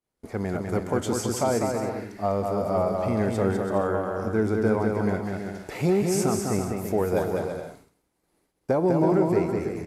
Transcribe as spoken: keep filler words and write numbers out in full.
Coming up, the Portrait Society of uh, Painters are, are, there's a deadline coming up. Paint something for that. That will motivate you.